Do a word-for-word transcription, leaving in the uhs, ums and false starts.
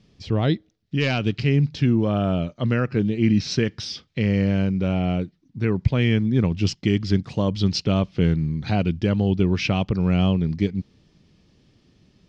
That's right. Yeah, they came to uh, America in eighty-six, and uh, they were playing, you know, just gigs in clubs and stuff, and had a demo. They were shopping around and getting